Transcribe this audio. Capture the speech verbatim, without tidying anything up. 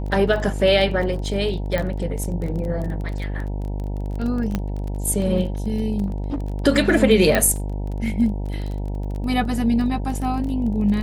ahí va café, ahí va leche y ya me quedé sin bebida en la mañana. Uy. Sí. Okay. ¿Tú qué preferirías? Mira, pues a mí no me ha pasado ninguna